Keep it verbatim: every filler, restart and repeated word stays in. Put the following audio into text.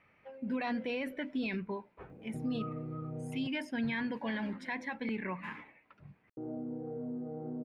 Durante este tiempo, Smith sigue soñando con la muchacha pelirroja.